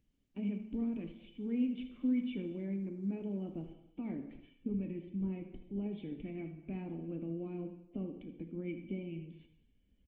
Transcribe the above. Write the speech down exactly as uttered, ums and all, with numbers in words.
I have brought a strange creature wearing the metal of a Thark, whom it is my pleasure to have battle with a wild thoat at the great games.